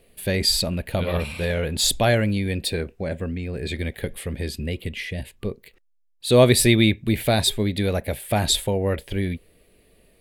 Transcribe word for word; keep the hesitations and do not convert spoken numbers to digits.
face on the cover Ugh. there, inspiring you into whatever meal it is you're going to cook from his Naked Chef book. So obviously we we fast we do like a fast forward through